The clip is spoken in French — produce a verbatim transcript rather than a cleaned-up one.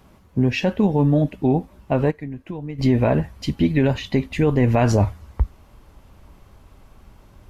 Le château remonte au avec une tour médiévale, typique de l'architecture des Wasa.